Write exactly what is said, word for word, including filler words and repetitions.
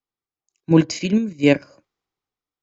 мультфильм вверх